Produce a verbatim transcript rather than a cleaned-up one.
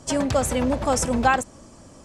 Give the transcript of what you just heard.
ची उमको श्री मुख श्रृंगार